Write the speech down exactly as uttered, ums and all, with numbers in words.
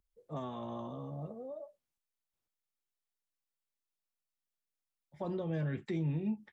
uh, fundamental thing